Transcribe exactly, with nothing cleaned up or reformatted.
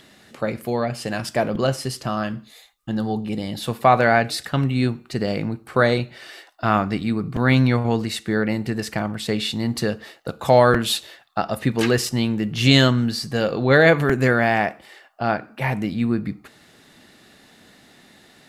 Pray for us and ask God to bless this time, and then we'll get in. So, Father, I just come to you today, and we pray uh, that you would bring your Holy Spirit into this conversation, into the cars uh, of people listening, the gyms, the wherever they're at. Uh, God, that you would be